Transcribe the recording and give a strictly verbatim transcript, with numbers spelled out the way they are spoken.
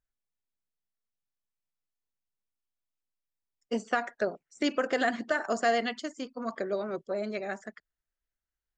Exacto. Sí, porque la neta, o sea, de noche sí como que luego me pueden llegar a sacar.